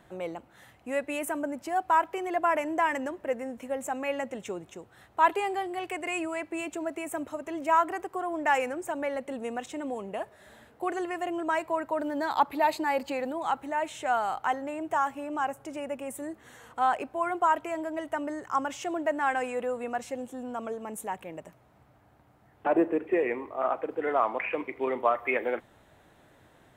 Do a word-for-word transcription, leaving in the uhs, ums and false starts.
സമ്മേളനം U A P A സംബന്ധിച്ച് party നിലപാട് എന്താണെന്നും പ്രതിനിധികൾ സമ്മേളനത്തിൽ ചോദിച്ചു. Party അംഗങ്ങൾക്കെതിരെ U A P A ചുമത്തിയ സംഭവത്തിൽ ജാഗ്രത കുറവുണ്ടായെന്നും സമ്മേളനത്തിൽ വിമർശനമുണ്ട്. കൂടുതൽ വിവരങ്ങളുമായി കോഴിക്കോട് നിന്ന് അഭിലാഷ് നായർ ചേരുന്നു. അഭിലാഷ്, അൽനയും താഹയും അറസ്റ്റ് ചെയ്ത കേസിൽ ഇപ്പോഴും പാർട്ടി അംഗങ്ങൾ തമ്മിൽ അമർഷമുണ്ടെന്നാണോ ഈ ഒരു വിമർശനത്തിൽ നിന്ന് നമ്മൾ മനസ്സിലാക്കേണ്ടത്? അതെ, തീർച്ചയായും അത്തരത്തിലുള്ള അമർഷം ഇപ്പോഴും പാർട്ടി അംഗങ്ങൾ